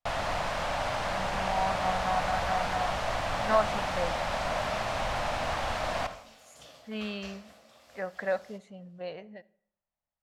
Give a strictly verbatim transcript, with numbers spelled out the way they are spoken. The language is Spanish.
No, no, no, no, no, no. No, sí creo. Sí, yo creo que cien veces.